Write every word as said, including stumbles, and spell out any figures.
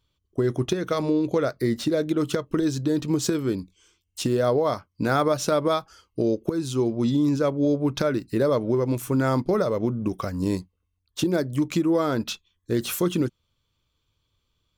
kwe kuteeka mu nkola ekiragiro kya Pulezidenti Museveni kye yawa n'abasaba okwezza obuyinza bw'obutale era babuwe bamufuna mpola babuddukanye. Kinajjukirwa nti ekifo kino